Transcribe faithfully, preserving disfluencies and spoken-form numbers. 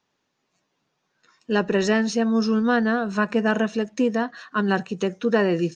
La presència musulmana va quedar reflectida amb l'arquitectura d'edificis.